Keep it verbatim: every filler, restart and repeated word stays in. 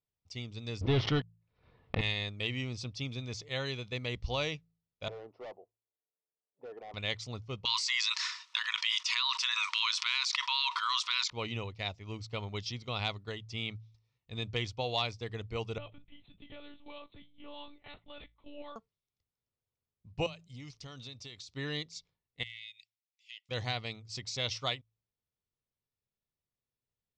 teams in this district and maybe even some teams in this area that they may play that are in trouble. They're going to have an excellent football season. They're going to be talented in boys basketball, girls basketball. You know what Kathy Luke's coming with. She's going to have a great team. And then baseball-wise, they're going to build it up and piece it together as well. It's a young, athletic core. But youth turns into experience, and they're having success right now.